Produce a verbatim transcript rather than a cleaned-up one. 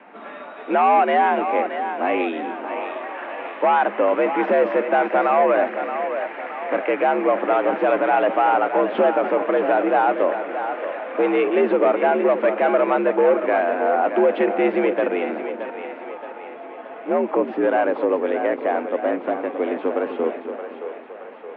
No, neanche. Ehi. Quarto, ventisei settantanove. Perché Gangloff dalla corsia laterale fa la consueta sorpresa di lato. Quindi Lisogor, Gangloff e Cameron Mandeburg a due centesimi per Rins. Non considerare solo quelli che hai accanto, pensa anche a quelli sopra e sotto.